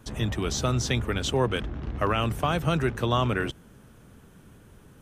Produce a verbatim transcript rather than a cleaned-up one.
into a sun-synchronous orbit around five hundred kilometers